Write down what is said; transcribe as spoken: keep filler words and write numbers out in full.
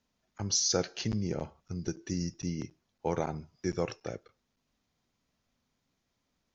Amser cinio yn dy dŷ di o ran diddordeb.